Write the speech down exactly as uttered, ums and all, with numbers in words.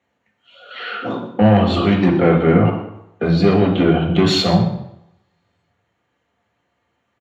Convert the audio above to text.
onze rue des Paveurs, zéro deux, deux cents